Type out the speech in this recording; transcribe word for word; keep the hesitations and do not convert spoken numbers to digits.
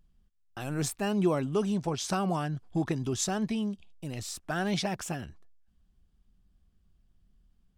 I understand you are looking for someone who can do something in a Spanish accent.